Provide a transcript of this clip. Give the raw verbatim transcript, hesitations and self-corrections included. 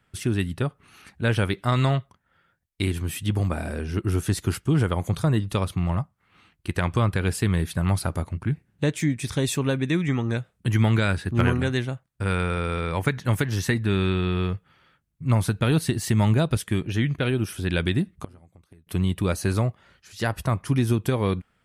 aussi aux éditeurs. Là, j'avais un an et je me suis dit bon bah je, je fais ce que je peux. J'avais rencontré un éditeur à ce moment-là qui était un peu intéressé, mais finalement ça a pas conclu. Là, tu tu travailles sur de la B D ou du manga? Du manga à cette période. Du manga déjà. Euh, en fait, en fait, j'essaye de. Non, cette période c'est c'est manga parce que j'ai eu une période où je faisais de la B D quand j'ai rencontré Tony et tout à seize ans. Je me suis dit ah putain tous les auteurs